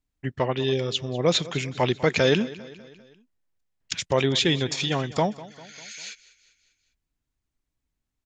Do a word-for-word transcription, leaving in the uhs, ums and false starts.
lui parler à ce moment-là, sauf que je ne parlais pas qu'à elle. Je parlais aussi à une autre fille en même temps.